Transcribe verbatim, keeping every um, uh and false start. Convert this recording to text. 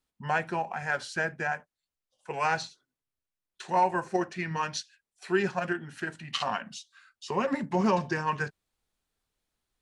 Michael, I have said that for the last twelve or fourteen months, three hundred fifty times. So let me boil down to